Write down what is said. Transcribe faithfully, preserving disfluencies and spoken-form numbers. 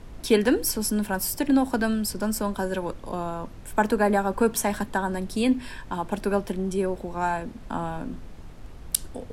келдім, сосын француз тілін оқыдым. Содан соң қазір ә, Португалияға көп саяхаттағаннан кейін ә, португал тілінде оқуға ә,